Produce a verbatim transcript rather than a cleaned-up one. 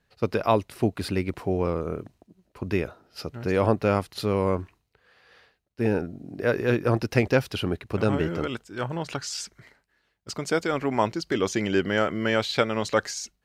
Så att det, allt fokus ligger på, på det. Så att jag har inte haft så... Det, jag, jag har inte tänkt efter så mycket på jag den biten. Väldigt, jag har någon slags... Jag ska inte säga att jag har en romantisk bild av singelliv, men jag, men jag känner någon slags